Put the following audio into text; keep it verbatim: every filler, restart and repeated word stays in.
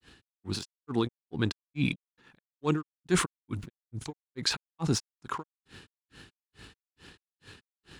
It was a startling element indeed. I wondered how different it would be in Thorndyke's hypothesis of the crime.